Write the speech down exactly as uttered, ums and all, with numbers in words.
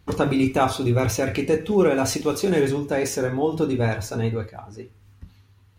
portabilità su diverse architetture, la situazione risulta essere molto diversa nei due casi.